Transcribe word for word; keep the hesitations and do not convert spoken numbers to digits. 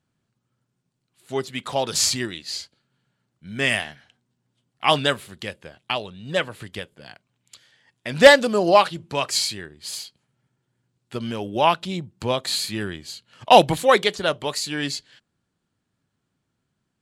for it to be called a series. Man, I'll never forget that. I will never forget that. And then the Milwaukee Bucks series. The Milwaukee Bucks series. Oh, before I get to that Bucks series,